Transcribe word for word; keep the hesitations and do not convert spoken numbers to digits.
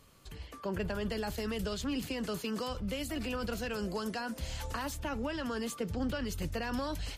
Concretamente en la C M dos mil ciento cinco, desde el kilómetro cero en Cuenca hasta Huélamo. En este punto, en este tramo,